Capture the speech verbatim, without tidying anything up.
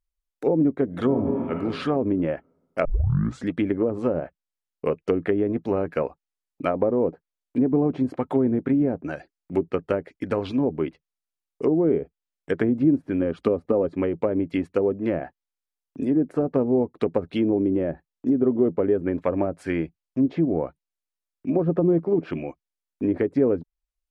Помню, как гром оглушал меня, а слепили глаза. Вот только я не плакал. Наоборот, мне было очень спокойно и приятно, будто так и должно быть. Увы, это единственное, что осталось в моей памяти из того дня. Ни лица того, кто подкинул меня, ни другой полезной информации, ничего. Может, оно и к лучшему. Не хотелось